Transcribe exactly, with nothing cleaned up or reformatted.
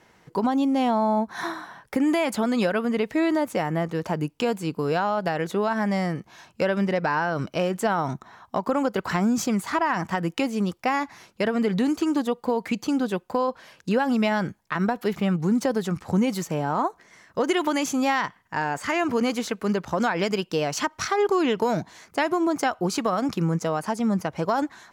듣고만 있네요. 근데 저는 여러분들이 표현하지 않아도 다 느껴지고요. 나를 좋아하는 여러분들의 마음, 애정, 어, 그런 것들, 관심, 사랑 다 느껴지니까 여러분들 눈팅도 좋고 귀팅도 좋고 이왕이면 안 바쁘시면 문자도 좀 보내주세요. 어디로 보내시냐? 아, 사연 보내주실 분들 번호 알려드릴게요. 샵 팔구일공, 짧은 문자 오십 원, 긴 문자와 사진 문자 백 원,